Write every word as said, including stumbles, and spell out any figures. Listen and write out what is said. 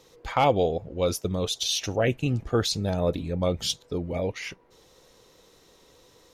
Powell was the most striking personality amongst the Welsh.